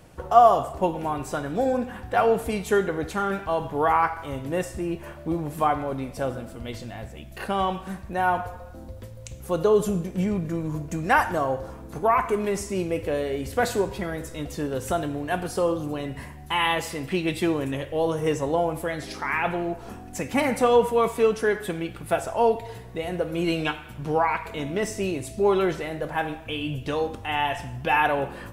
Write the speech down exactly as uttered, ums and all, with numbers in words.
of Pokemon Sun and Moon that will feature the return of Brock and Misty. We will provide more details and information as they come. Now, for those who do, you do, who do not know, Brock and Misty make a special appearance into the Sun and Moon episodes when Ash and Pikachu and all of his Alolan friends travel to Kanto for a field trip to meet Professor Oak. They end up meeting Brock and Misty, and spoilers, they end up having a dope ass battle